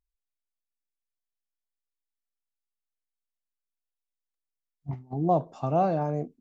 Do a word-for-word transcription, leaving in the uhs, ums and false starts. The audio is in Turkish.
Valla para yani